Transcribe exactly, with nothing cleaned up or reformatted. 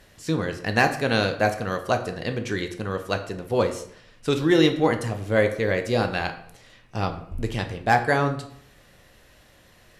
consumers, and that's gonna that's gonna reflect in the imagery. It's gonna reflect in the voice. So it's really important to have a very clear idea on that. Um, the campaign background,